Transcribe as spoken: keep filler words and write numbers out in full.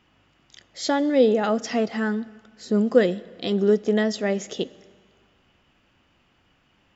山瑞瑶菜汤 soon kueh and glutinous rice cake